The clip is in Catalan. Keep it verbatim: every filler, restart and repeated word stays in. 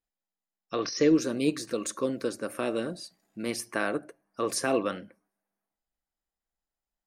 Els seus amics dels contes de fades, més tard, el salven.